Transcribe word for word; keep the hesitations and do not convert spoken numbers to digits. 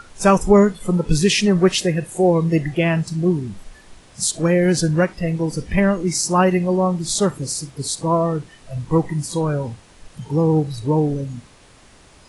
Southward, from the position in which they had formed, they began to move, the squares and rectangles apparently sliding along the surface of the scarred and broken soil, the globes rolling.